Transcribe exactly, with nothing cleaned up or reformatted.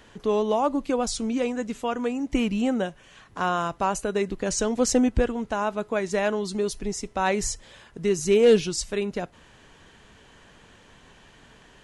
Logo que eu assumi, ainda de forma interina, a pasta da educação, você me perguntava quais eram os meus principais desejos frente a